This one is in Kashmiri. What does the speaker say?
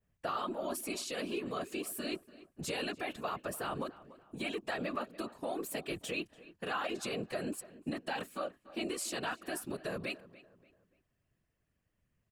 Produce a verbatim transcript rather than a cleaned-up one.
تام اوس یہ شاہی معافی ست جیلہ پیٹھ واپس آمت ییلہ تمہ وقتک ہوم سیکرٹری رائے جینکنز نہ طرفہٕ ہندس شناختس مطابق